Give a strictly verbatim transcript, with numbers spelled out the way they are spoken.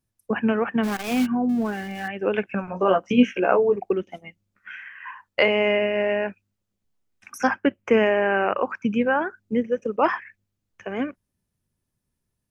واحنا روحنا معاهم، وعايزه اقول لك كان الموضوع لطيف في الاول وكله تمام. آه صاحبة آه اختي دي بقى نزلت البحر. تمام.